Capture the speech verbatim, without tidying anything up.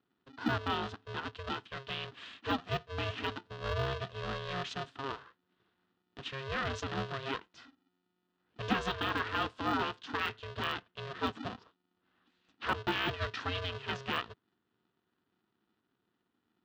Uh-oh, knock you off your game. How have we haven't learned in your year so far? But your year isn't over yet. It doesn't matter how far off track you got in your health goals, how bad your training has gotten.